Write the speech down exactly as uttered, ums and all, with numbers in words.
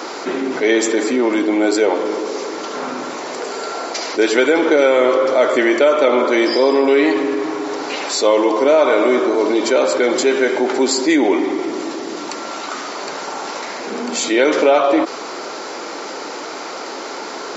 că este Fiul lui Dumnezeu. Deci vedem că activitatea Mântuitorului sau lucrarea lui duhovnicească începe cu pustiul. Și el, practic,